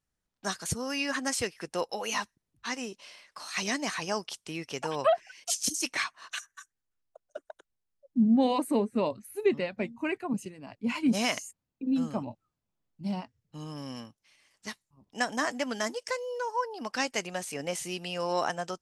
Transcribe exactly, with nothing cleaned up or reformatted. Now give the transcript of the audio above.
なんかそういう話を聞くと、お、やっぱり、こう早寝早起きって言うけど、しちじか。もうそうそう。すべてやっぱりこれかもしれない。やはりね睡え。うん。眠かも。ね。うん。な、な、なでも何かの本にも書いてありますよね。睡眠を侮っ